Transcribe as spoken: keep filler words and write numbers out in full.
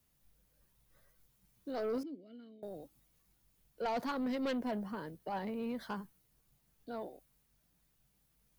เรารู้สึกว่าเราเราทำให้มันผ่านๆไปค่ะเรา